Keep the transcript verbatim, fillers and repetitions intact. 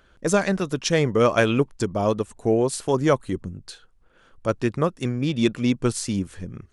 As I entered the chamber, I looked about, of course, for the occupant, but did not immediately perceive him.